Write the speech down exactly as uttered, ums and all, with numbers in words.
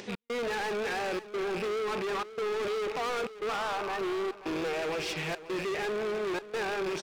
أن آمنوا بي وبرسولي قالوا آمنا واشهد بأننا مسلمون